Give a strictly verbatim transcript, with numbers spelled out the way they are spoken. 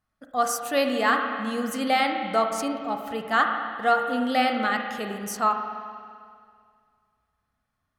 Australia, New Zealand, दक्षिण Africa र इङ्ल्यान्डमा खेलिन्छ।